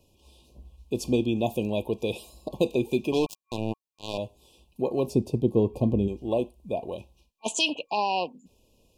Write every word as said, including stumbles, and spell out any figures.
it's maybe nothing like what they what they think it'll. Uh, what what's a typical company like that way? I think uh,